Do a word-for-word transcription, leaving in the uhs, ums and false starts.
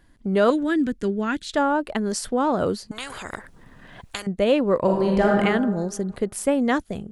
No one but the watchdog and the swallows knew her, and they were only dumb animals and could say nothing.